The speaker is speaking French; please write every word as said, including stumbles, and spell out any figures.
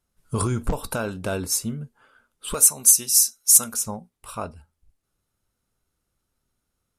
Rue Portal d'Alcim, soixante-six, cinq cents Prades